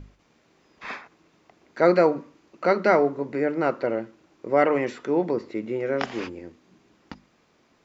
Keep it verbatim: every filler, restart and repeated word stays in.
Когда, когда у губернатора Воронежской области день рождения?